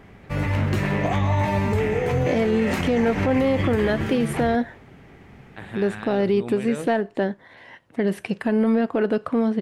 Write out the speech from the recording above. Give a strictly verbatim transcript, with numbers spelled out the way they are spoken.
El que uno pone con una tiza los Ajá, los cuadritos y números. salta. Pero es que acá no me acuerdo cómo se